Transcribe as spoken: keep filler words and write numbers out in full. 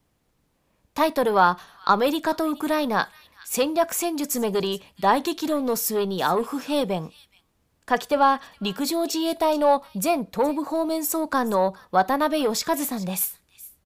タイトルはアメリカとウクライナ戦略戦術めぐり大激論の末にアウフヘーベン。書き手は陸上自衛隊の前東部方面総監の渡辺義和さんです。